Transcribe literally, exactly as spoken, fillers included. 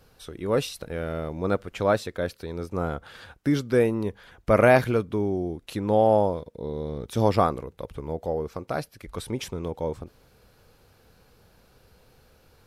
І ось е, у мене почалася якась, я не знаю, тиждень перегляду кіно е, цього жанру, тобто наукової фантастики, космічної наукової фантастики.